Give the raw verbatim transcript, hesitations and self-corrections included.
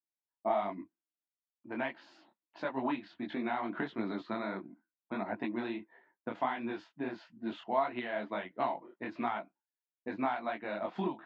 um, the next several weeks between now and Christmas is gonna, you know, I think really define this this this squad here as like, oh, it's not it's not like a, a fluke.